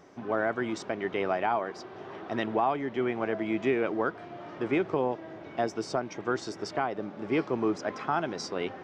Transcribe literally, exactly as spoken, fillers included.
wherever you spend your daylight hours. And then while you're doing whatever you do at work, the vehicle, as the sun traverses the sky, the, the vehicle moves autonomously